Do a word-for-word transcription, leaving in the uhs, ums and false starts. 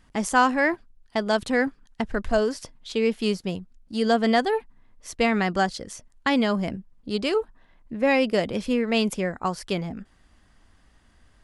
I saw her. I loved her. I proposed. She refused me. You love another? Spare my blushes. I know him. You do? Very good. If he remains here, I'll skin him.